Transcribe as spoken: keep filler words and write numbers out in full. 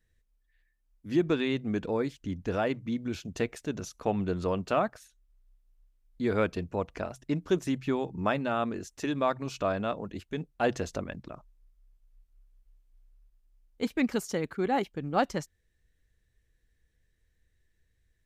Wir bereden mit euch die drei biblischen Texte des kommenden Sonntags. Ihr hört den Podcast In Principio. Mein Name ist Till Magnus Steiner und ich bin Alttestamentler. Ich bin Christel Köhler, ich bin Neutestamentler.